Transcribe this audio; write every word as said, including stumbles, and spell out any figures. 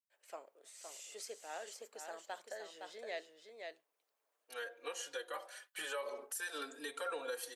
Enfin, je sais pas, je sais que c'est un partage génial, génial. Ouais, non, je suis d'accord. Puis genre, tu sais, l'école, on l'a fini